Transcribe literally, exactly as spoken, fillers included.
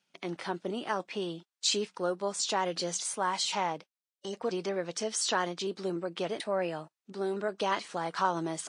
and Company L P, Chief Global Strategist slash Head. Equity Derivative Strategy Bloomberg editorial, Bloomberg Gadfly columnist.